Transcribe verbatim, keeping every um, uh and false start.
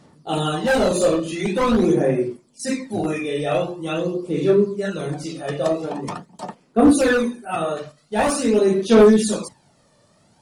啊、呃，一路上主都會係識背嘅，有有其中一兩節喺當中嘅。咁所以啊、呃，有一次我哋最熟